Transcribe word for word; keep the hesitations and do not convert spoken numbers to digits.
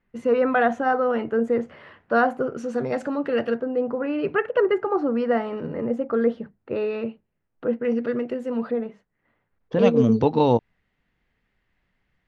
se había embarazado, entonces todas tu- sus amigas como que la tratan de encubrir y prácticamente es como su vida en, en ese colegio, que pues principalmente es de mujeres. Suena como un Eh, poco